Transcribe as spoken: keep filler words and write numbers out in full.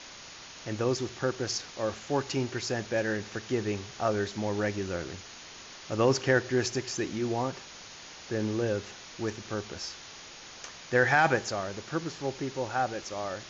and those with purpose are fourteen percent better at forgiving others more regularly. Are those characteristics that you want? Then live with a purpose. Their habits are, the purposeful people habits are,